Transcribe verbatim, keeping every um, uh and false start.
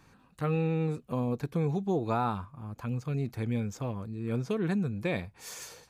당, 어, 대통령 후보가 당선이 되면서 이제 연설을 했는데